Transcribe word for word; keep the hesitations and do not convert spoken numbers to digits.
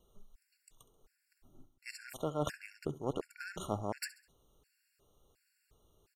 Secara het wordt opgehaald.